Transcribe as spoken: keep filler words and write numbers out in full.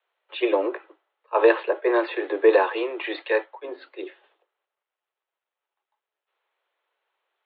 Geelong traverse la péninsule de Bellarine jusqu'à Queenscliff.